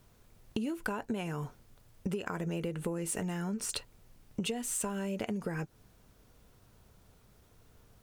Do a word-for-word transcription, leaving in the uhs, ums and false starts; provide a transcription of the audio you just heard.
"You've got mail," the automated voice announced. Jess sighed and grabbed